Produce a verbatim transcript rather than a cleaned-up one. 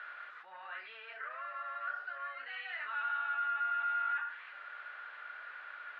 полі росту нема.